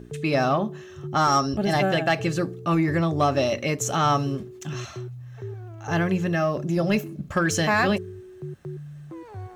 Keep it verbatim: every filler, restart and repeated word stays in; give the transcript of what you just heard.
H B O. Um, and I feel like that gives her, oh, you're going to love it. It's, um, I don't even know. The only person, really,